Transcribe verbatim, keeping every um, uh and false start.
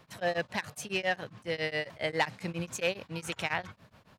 partir de la communauté musicale